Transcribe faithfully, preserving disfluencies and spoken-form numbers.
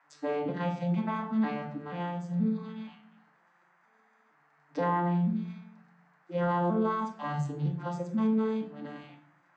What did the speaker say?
What did I think about when I opened my eyes in the morning? Darling, you're all the lost passing across my mind when I